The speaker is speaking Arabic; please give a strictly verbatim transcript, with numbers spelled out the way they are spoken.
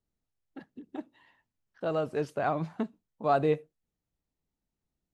خلاص قشطة يا عم. وبعدين